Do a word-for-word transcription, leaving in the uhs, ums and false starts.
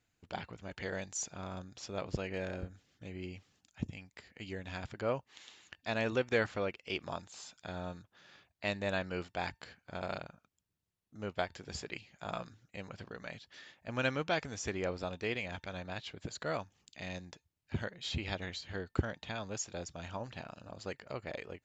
back with my parents. Um, so that was like a maybe I think a year and a half ago, and I lived there for like eight months. Um, and then I moved back, uh, moved back to the city, um, in with a roommate. And when I moved back in the city, I was on a dating app and I matched with this girl, and her she had her her current town listed as my hometown, and I was like, okay, like